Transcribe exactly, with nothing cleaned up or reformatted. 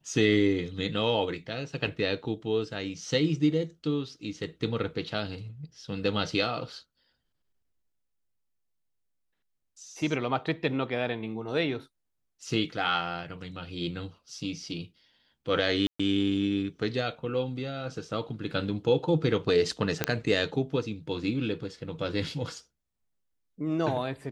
Sí, me- no, ahorita esa cantidad de cupos, hay seis directos y séptimo repechaje. Son demasiados. Sí, pero lo más triste es no quedar en ninguno de ellos. Sí, claro, me imagino. Sí, sí. Por ahí, pues ya Colombia se ha estado complicando un poco, pero pues con esa cantidad de cupos imposible, pues que no pasemos. No,